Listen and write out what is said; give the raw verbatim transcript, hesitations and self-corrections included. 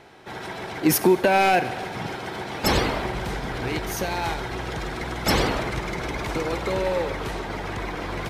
scooter, rickshaw, toto,